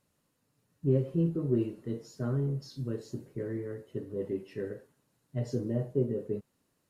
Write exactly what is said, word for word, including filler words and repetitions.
Yet he believed that science was superior to literature as a method of inquiry.